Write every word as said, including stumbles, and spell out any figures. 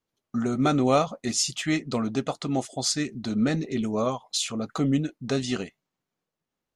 Le manoir est situé dans le département français de Maine-et-Loire, sur la commune d'Aviré.